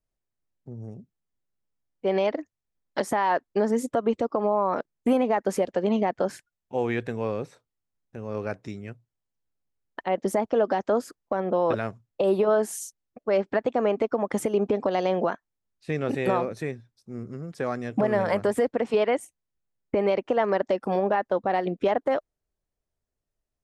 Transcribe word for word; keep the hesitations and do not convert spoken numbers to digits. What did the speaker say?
Ujú. Tener, o sea, no sé si tú has visto cómo... Tienes gatos, ¿cierto? Tienes gatos. Obvio, tengo dos. Tengo dos gatiños. A ver, tú sabes que los gatos, Se cuando la- ellos, pues prácticamente como que se limpian con la lengua. Sí, no, sí, No. eh, sí. mm, ujú, se bañan con Bueno, lengua. entonces prefieres tener que lamerte como un gato para limpiarte